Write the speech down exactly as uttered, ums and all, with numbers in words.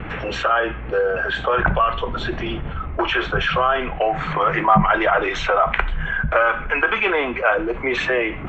inside the historic part of the city, which is the shrine of uh, Imam Ali alayhi salam. Uh, in the beginning, uh, let me say